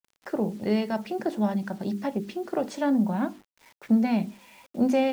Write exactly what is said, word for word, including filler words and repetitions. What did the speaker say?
핑크로 내가 핑크 좋아하니까 막 이빨을 핑크로 칠하는 거야. 근데 인제